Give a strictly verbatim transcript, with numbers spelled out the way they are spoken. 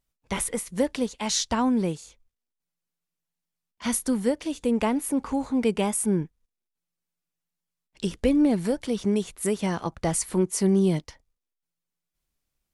Das ist wirklich erstaunlich. Hast du wirklich den ganzen Kuchen gegessen? Ich bin mir wirklich nicht sicher, ob das funktioniert.